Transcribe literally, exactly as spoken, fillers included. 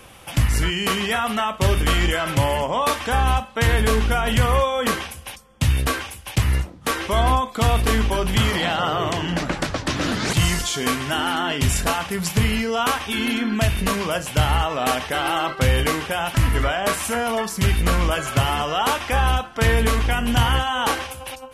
Зwijam na podwір'я мого капелюха, йой, покотив подвір'ям. Дівчина із хати вздріла і метнулась, дала капелюха, весело всміхнулась, дала капелюха на